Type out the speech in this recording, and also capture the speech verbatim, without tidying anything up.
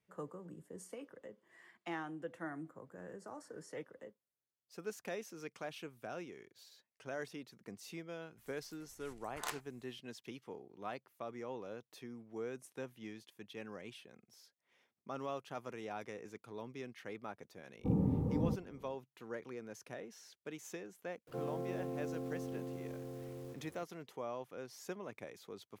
Coca leaf is sacred, and the term coca is also sacred. So this case is a clash of values. Clarity to the consumer versus the rights of Indigenous people, like Fabiola, to words they've used for generations. Manuel Chavarriaga is a Colombian trademark attorney. He wasn't involved directly in this case, but he says that Colombia has a precedent here. In two thousand twelve, a similar case was before